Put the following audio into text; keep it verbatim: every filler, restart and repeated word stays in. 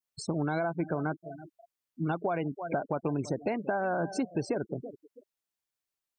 Son una gráfica, una, una cuarenta, cuatro mil setenta existe, ¿cierto?